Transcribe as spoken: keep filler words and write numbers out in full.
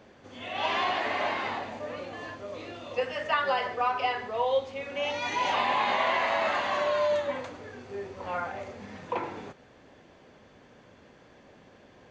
Does it sound like rock and roll tuning? All right.